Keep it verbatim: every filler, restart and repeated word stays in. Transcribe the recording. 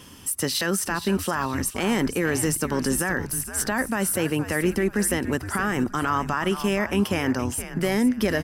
to show-stopping flowers and irresistible desserts. Start by saving thirty-three percent with Prime on all body care and candles. Then get a